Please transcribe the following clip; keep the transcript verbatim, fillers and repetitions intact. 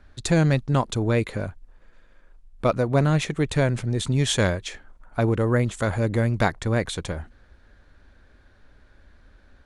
determined not to wake her, but that when I should return from this new search, I would arrange for her going back to Exeter.